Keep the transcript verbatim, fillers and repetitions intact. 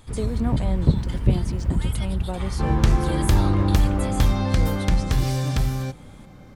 There was no end to the fancies entertained by this old